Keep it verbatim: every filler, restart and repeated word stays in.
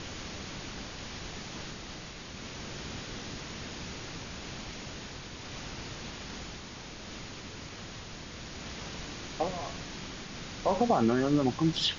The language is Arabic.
اه اه طبعا انا أنا ما كنتش